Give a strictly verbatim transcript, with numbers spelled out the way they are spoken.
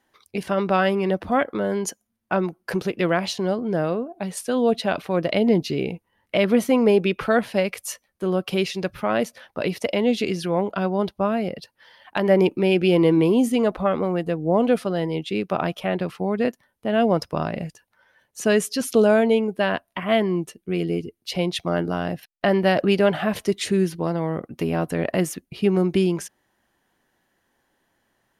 If I'm buying an apartment, I'm completely rational. No, I still watch out for the energy. Everything may be perfect, the location, the price, but if the energy is wrong, I won't buy it. And then it may be an amazing apartment with a wonderful energy, but I can't afford it, then I won't buy it. So it's just learning that and really changed my life, and that we don't have to choose one or the other as human beings.